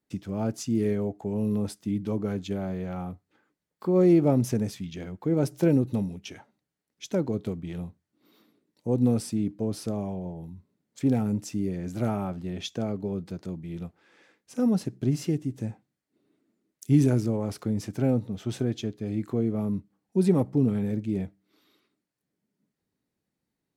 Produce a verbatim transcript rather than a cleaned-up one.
situacije, okolnosti, događaja koji vam se ne sviđaju, koji vas trenutno muče. Šta god to bilo. Odnosi, posao, financije, zdravlje, šta god da to bilo. Samo se prisjetite izazova s kojim se trenutno susrećete i koji vam uzima puno energije.